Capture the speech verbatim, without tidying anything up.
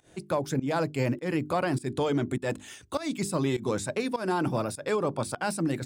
leikkauksen jälkeen eri karenssitoimenpiteet kaikissa liigoissa, ei vain N H L:ssä, Euroopassa, S M-liigassa,